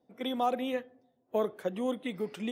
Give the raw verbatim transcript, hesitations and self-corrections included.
टंकरी मारनी है और खजूर की गुठली